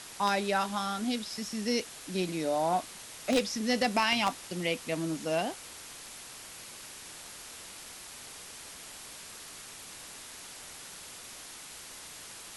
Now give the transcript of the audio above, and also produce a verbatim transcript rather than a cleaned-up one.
Ayyahan hepsi size geliyor. Hepsinde de ben yaptım reklamınızı.